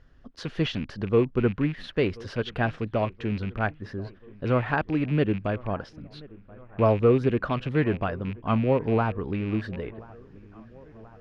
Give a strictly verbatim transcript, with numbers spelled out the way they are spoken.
Not sufficient to devote but a brief space to such Catholic doctrines and practices as are happily admitted by Protestants, while those that are controverted by them are more elaborately elucidated.